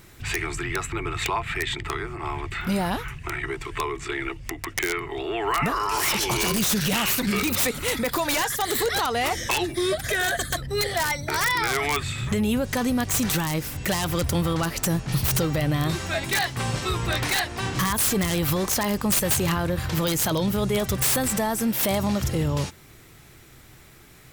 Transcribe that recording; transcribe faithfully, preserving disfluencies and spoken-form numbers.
Zeg, ons drie gasten hebben een slaapfeestje toch, hè, vanavond? Ja. Maar je weet wat dat wil zeggen, een poepeke. Oh, dat is zo juist, alsjeblieft. We komen juist van de voetbal, hè? Oh. Poepeke. Oelala. Nee, jongens. De nieuwe Caddy Maxi Drive. Klaar voor het onverwachte. Of toch bijna. Poepeke. Poepeke. Haast je naar je Volkswagen concessiehouder voor je salonvoordeel tot zesduizend vijfhonderd euro.